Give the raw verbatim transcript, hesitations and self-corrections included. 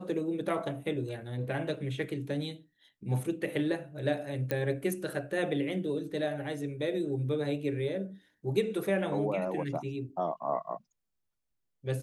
الهجوم بتاعه كان حلو. يعني انت عندك مشاكل تانية المفروض تحلها، لا انت ركزت خدتها بالعند وقلت لا انا عايز امبابي، ومبابي هيجي الريال، وجبته فعلا هو ونجحت هو انك صح. تجيبه. اه اه اه بس